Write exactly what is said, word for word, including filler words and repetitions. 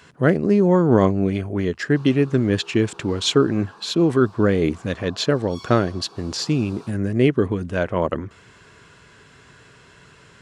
Rightly or wrongly, we attributed the mischief to a certain silver gray that had several times been seen in the neighborhood that autumn.